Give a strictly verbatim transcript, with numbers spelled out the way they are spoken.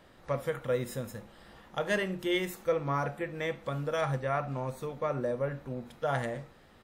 Perfect resistance है। अगर in case कल मार्केट ने पंद्रह हजार नौ सौ का लेवल टूटता है